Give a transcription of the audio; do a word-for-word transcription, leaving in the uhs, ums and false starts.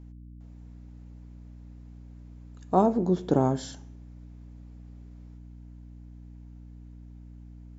август раш